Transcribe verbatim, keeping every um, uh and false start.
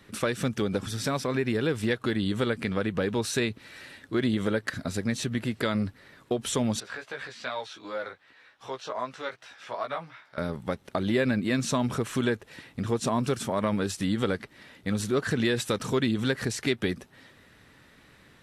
vyf en twintig, so selfs al hierdie hele week oor die huwelik en wat die Bybel sê oor die huwelik, as ek net so 'n bietjie kan opsom. Ons het gister gesels oor God se antwoord vir Adam, uh, wat alleen en eensaam gevoel het, en God se antwoord vir Adam is die huwelik. En ons het ook gelees dat God die huwelik geskep het